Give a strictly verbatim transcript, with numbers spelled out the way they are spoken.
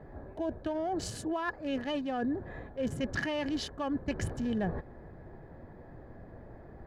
coton, soie et rayon, et c'est très riche comme textile.